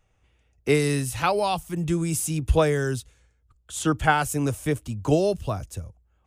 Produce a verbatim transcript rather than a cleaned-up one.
is how often do we see players surpassing the fifty-goal plateau?